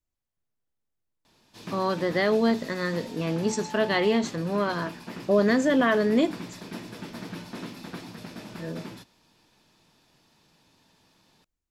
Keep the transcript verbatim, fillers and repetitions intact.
اه ده دوت انا يعني نفسي اتفرج عليه عشان هو هو نزل على النت.